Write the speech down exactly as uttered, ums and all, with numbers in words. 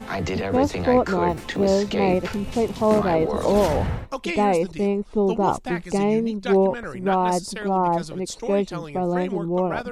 I did everything I could to escape a complete holiday my world. All. Okay, Today is being filled up with games, walks, rides, rides, and excursions by land and water.